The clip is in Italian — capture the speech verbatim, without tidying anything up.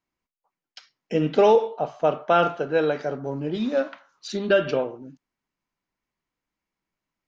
Entrò a far parte della Carboneria sin da giovane.